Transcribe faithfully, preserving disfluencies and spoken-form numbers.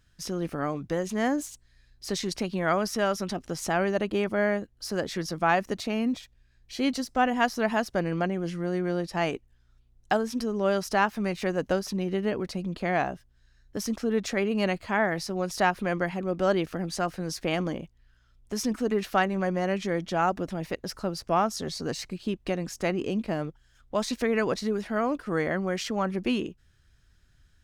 facility for her own business. So she was taking her own sales on top of the salary that I gave her so that she would survive the change. She had just bought a house with her husband and money was really, really tight. I listened to the loyal staff and made sure that those who needed it were taken care of. This included trading in a car so one staff member had mobility for himself and his family. This included finding my manager a job with my fitness club sponsor so that she could keep getting steady income while she figured out what to do with her own career and where she wanted to be.